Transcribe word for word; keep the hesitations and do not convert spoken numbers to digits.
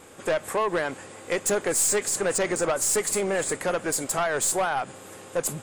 that program, it took us six, it's going to take us about sixteen minutes to cut up this entire slab. That's